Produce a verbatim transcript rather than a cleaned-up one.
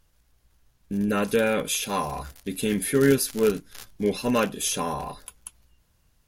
Nader Shah became furious with Muhammad Shah.